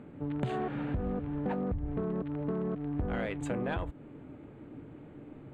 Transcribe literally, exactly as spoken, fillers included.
Alright, so now